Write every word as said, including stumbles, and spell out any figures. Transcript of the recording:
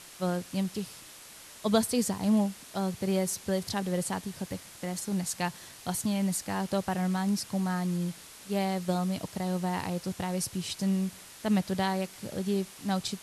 v těch oblastech zájmu, které byly třeba v devadesátých letech, které jsou dneska. Vlastně dneska to paranormální zkoumání je velmi okrajové a je to právě spíš ten, ta metoda, jak lidi naučit